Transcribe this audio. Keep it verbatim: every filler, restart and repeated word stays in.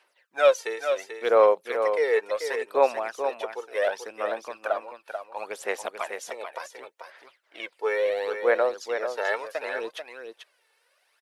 No, sí, no, sí, sí. Pero, pero que no sé cómo hace, hecho porque a veces no la encontramos, como que se desaparece en el patio. Y pues, bueno, bueno, o sea, hemos tenido, de hecho.